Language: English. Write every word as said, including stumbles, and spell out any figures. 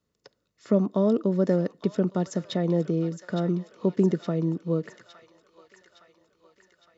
From all over the different parts of China, they've come hoping to find work.